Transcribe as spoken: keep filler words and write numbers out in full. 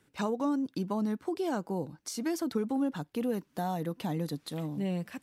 병원 입원을 포기하고 집에서 돌봄을 받기로 했다 이렇게 알려졌죠. 네,